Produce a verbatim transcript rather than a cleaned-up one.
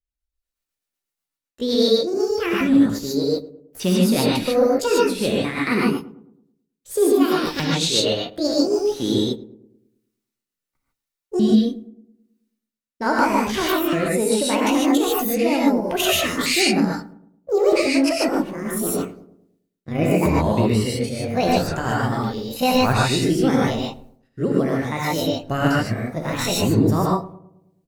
第一二六题，请选出正确答案。现在开始第一题。一，老板派儿子去完成这次任务，不是傻事吗？你为什么这么不高兴？儿子逃避是只会讲大道理，缺乏实际锻炼。如果让他去，八成会把事情弄糟。